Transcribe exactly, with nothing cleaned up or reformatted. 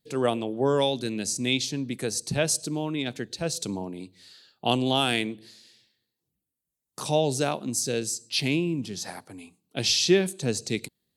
around the world in this nation because testimony after testimony online calls out and says change is happening. A shift has taken